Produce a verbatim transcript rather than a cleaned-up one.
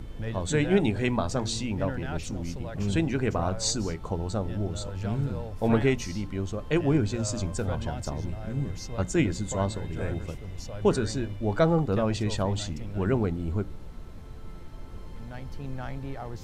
好，所以因为你可以马上吸引到别人的注意力，嗯、所以你就可以把它视为口头上的握手。嗯、我们可以举例，比如说，哎，我有一件事情正好想找你，嗯、啊，这也是抓手的一部分。或者是我刚刚得到一些消息，我认为你会。